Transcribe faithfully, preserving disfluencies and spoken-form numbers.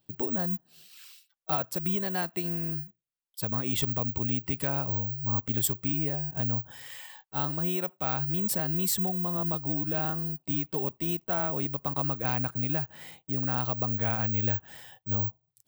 ipunan at sabihin na nating sa mga isyong pampolitika o mga filosofiya, ano, ang mahirap pa, minsan mismong mga magulang, tito o tita o iba pang kamag-anak nila yung nakakabanggaan nila, no?